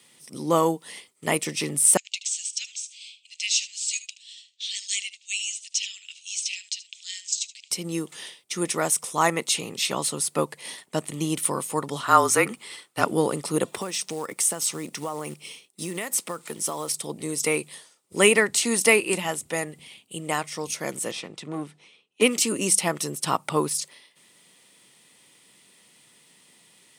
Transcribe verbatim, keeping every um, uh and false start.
low nitrogen septic systems. In addition, the soup highlighted ways the town of East Hampton plans to continue to address climate change. She also spoke about the need for affordable housing that will include a push for accessory dwelling units. Burke Gonzalez told Newsday later Tuesday it has been a natural transition to move into East Hampton's top post